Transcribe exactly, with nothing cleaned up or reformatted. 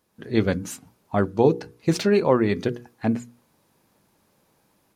events are both history-oriented and